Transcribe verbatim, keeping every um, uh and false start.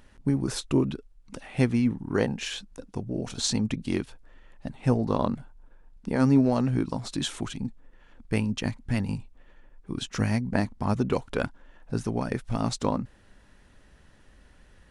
We withstood the heavy wrench that the water seemed to give, and held on, the only one who lost his footing being Jack Penny, who was dragged back by the doctor as the wave passed on.